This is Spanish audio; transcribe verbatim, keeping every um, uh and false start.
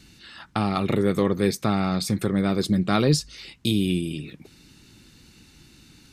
alrededor de estas enfermedades mentales y